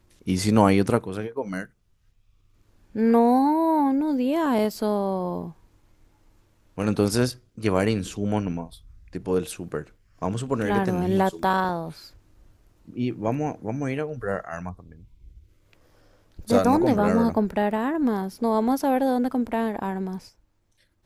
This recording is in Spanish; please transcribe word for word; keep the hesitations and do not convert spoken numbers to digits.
Y si no hay otra cosa que comer, No, no digas eso. bueno, entonces llevar insumos nomás, tipo del súper. Vamos a suponer que Claro, tenés insumos. enlatados. Y vamos, vamos a ir a comprar armas también. O ¿De sea, no dónde comprar, vamos a ¿verdad? comprar armas? No vamos a saber de dónde comprar armas.